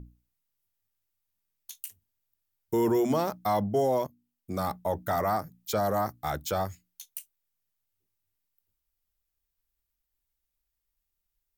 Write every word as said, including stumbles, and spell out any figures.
Oroma abụọ na ọkara chara acha.